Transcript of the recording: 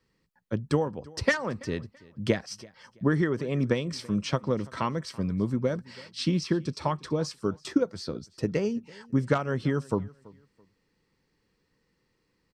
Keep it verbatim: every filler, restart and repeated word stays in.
adorable, talented guest. We're here with Annie Banks from Chuckload of Comics from the Movie Web. She's here to talk to us for two episodes. Today, we've got her here for